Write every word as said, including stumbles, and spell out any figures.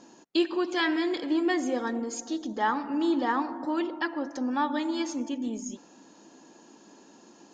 Ikutamen d Imaziɣen n Skikda, Mila, Qul akked temnaḍin i asent-id-yezzi.